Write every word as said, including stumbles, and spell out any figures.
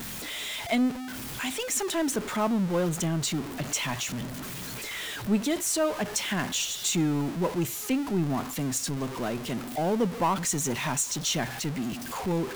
And I think sometimes the problem boils down to attachment. We get so attached to what we think we want things to look like and all the boxes it has to check to be, quote,